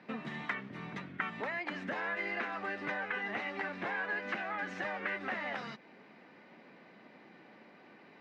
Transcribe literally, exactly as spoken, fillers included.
When you started out with nothing and you found that you're a self-made man.